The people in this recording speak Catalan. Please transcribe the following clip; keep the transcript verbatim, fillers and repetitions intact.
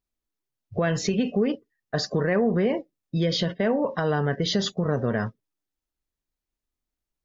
Quan sigui cuit, escorreu-ho bé i aixafeu-ho a la mateixa escorredora.